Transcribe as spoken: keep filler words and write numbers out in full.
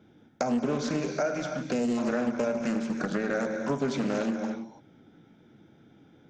Ambrose ha disputado gran parte de su carrera profesional